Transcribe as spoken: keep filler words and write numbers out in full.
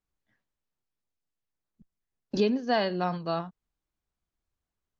Yeni Zelanda.